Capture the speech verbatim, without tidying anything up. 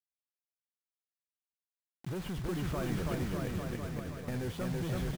This was pretty funny, and there's something